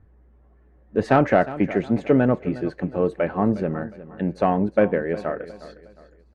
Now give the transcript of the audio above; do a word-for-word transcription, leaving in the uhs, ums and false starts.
The soundtrack features instrumental pieces composed by Hans Zimmer and songs by various artists.